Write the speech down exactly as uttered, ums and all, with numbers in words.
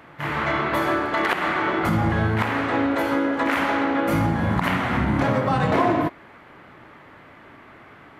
Everybody move.